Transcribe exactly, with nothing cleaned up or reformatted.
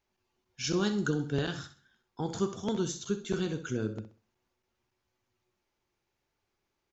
Joen Gamper entreprend de structurer le club.